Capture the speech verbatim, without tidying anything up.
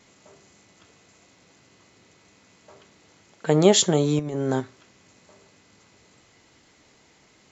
конечно именно